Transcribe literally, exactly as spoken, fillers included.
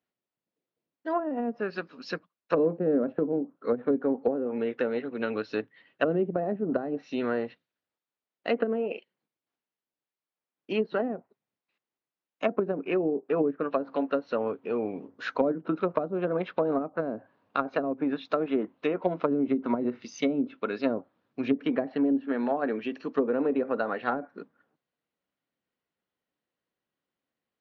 Não, é, você você você falou que eu acho que eu con eu acho que eu concordo meio que também mesma opinião que você. Ela meio que vai ajudar em si, mas aí também isso, é. É, por exemplo, eu eu hoje quando eu faço computação, eu os códigos, tudo que eu faço, eu geralmente ponho lá pra, ah, sei lá, eu fiz isso de tal jeito. Ter como fazer um jeito mais eficiente, por exemplo, um jeito que gaste menos memória, um jeito que o programa iria rodar mais rápido.